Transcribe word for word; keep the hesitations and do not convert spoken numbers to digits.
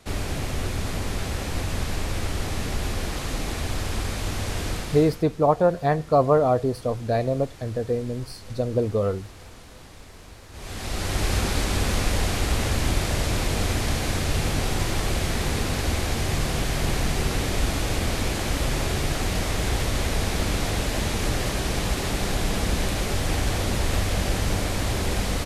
He is the plotter and cover artist of Dynamite Entertainment's Jungle Girl.